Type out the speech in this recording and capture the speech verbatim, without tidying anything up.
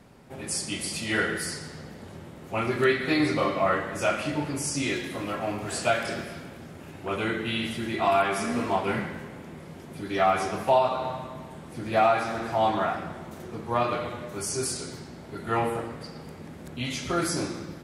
It speaks to yours. One of the great things about art is that people can see it from their own perspective, whether it be through the eyes of the mother, through the eyes of the father, through the eyes of the comrade, the brother, the sister, the girlfriend. Each person